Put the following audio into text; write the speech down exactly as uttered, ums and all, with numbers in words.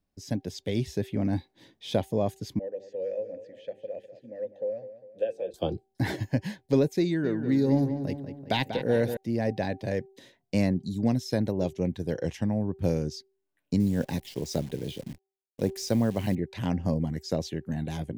sent to space if you want to shuffle off this mortal soil once you've shuffled off this mortal coil. That sounds fun. But let's say you're, you're a real, real like, like back to earth D I die type, and you want to send a loved one to their eternal repose in your actual subdivision, like somewhere behind your townhome on Excelsior Grand Avenue.